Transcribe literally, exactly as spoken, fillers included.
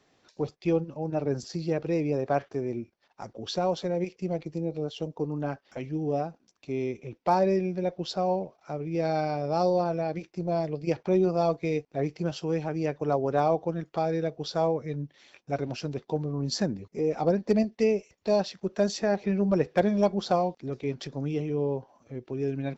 cuestión o una rencilla previa de parte del acusado hacia la víctima que tiene relación con una ayuda que el padre del acusado habría dado a la víctima los días previos, dado que la víctima a su vez había colaborado con el padre del acusado en la remoción de escombros en un incendio. Eh, aparentemente esta circunstancia generó un malestar en el acusado, lo que entre comillas yo eh, podría determinar